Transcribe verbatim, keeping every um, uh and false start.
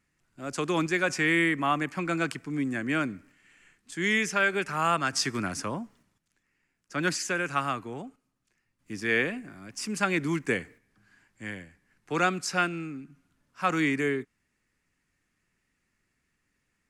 저도 언제가 제일 마음의 평강과 기쁨이 있냐면 주일 사역을 다 마치고 나서 저녁 식사를 다 하고 이제 침상에 누울 때, 예, 보람찬 하루의 일을